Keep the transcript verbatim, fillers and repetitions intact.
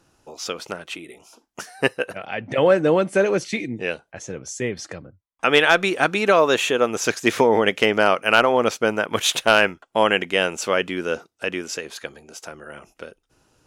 Well, so it's not cheating. no, I don't. No one said it was cheating. Yeah, I said it was saves coming. I mean, I beat I beat all this shit on the sixty-four when it came out, and I don't want to spend that much time on it again. So I do the I do the saves coming this time around. But